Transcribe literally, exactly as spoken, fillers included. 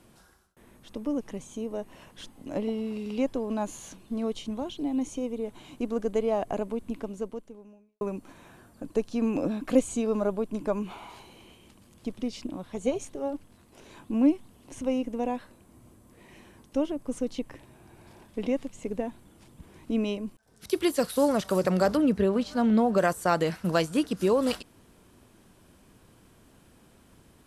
Чтобы было красиво. Лето у нас не очень важное на севере, и благодаря работникам, заботливым, умелым, таким красивым работникам тепличного хозяйства, мы в своих дворах тоже кусочек лета всегда имеем. В теплицах «Солнышко» в этом году непривычно много рассады. Гвоздики, пионы